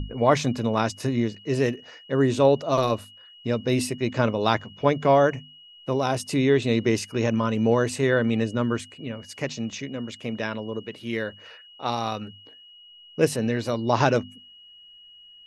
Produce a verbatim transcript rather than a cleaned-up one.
in Washington the last two years? Is it a result of, you know, basically kind of a lack of point guard the last two years? You know, you basically had Monty Morris here. I mean, his numbers, you know, his catch and shoot numbers came down a little bit here. Um, listen, there's a lot of